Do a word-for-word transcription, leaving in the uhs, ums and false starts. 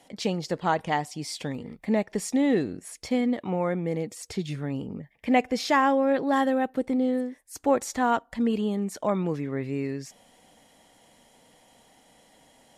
Change the podcast you stream. Connect the snooze. ten more minutes to dream. Connect the shower. Lather up with the news, sports talk, comedians, or movie reviews.